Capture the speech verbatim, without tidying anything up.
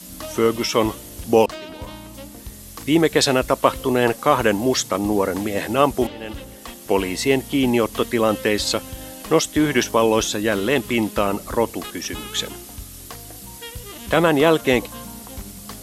Ferguson, Baltimore. Viime kesänä tapahtuneen kahden mustan nuoren miehen ampuminen poliisien kiinniottotilanteissa nosti Yhdysvalloissa jälleen pintaan rotukysymyksen. Tämän jälkeen